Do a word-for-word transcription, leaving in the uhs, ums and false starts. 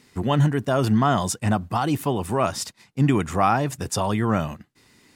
one hundred thousand miles and a body full of rust into a drive that's all your own.